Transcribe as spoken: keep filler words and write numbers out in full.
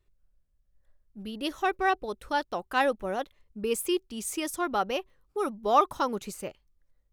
বিদেশৰ পৰা পঠোৱা টকাৰ ওপৰত বেছি টি চি এছৰ বাবে মোৰ বৰ খং উঠিছে।